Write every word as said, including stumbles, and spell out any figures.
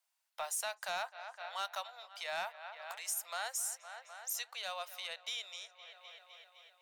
Pasaka, mwaka mpya, Christmas, siku ya wafia dini.